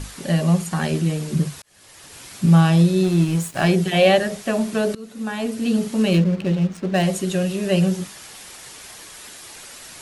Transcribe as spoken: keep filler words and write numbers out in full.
é, lançar ele ainda. Mas a ideia era ter um produto mais limpo mesmo, que a gente soubesse de onde vem os